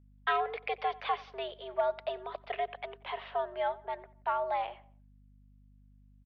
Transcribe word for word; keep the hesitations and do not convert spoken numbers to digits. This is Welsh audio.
Awn gyda Tasni i weld ei modryb yn perfformio mewn ballet.